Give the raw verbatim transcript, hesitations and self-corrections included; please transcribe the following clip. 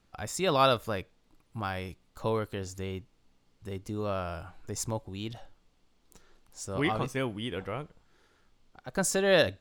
I see a lot of like my coworkers. They they do uh they smoke weed. So we consider weed a drug? I consider it